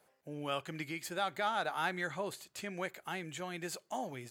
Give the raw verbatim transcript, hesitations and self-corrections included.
Welcome to Geeks Without God. I'm your host, Tim Wick. I am joined as always